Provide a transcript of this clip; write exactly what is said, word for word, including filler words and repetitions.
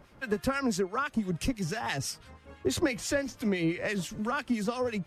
At the times that Rocky would kick his ass. This makes sense to me, as Rocky is already